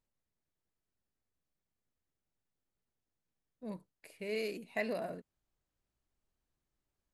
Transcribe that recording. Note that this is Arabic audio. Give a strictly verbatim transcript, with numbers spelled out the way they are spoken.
اوكي، حلو قوي.